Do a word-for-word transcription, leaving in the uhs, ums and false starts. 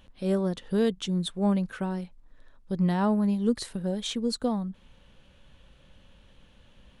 Hale had heard June's warning cry, but now when he looked for her she was gone.